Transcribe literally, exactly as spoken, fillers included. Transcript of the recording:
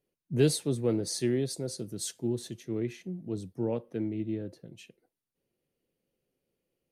This was when the seriousness of the school situation was brought the media attention.